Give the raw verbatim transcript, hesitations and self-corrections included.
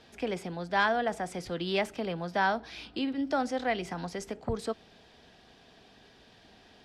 que les hemos dado, las asesorías que le hemos dado, y entonces realizamos este curso.